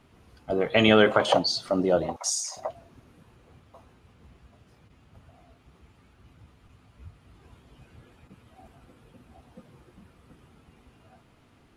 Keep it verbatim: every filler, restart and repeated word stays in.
Are there any other questions from the audience?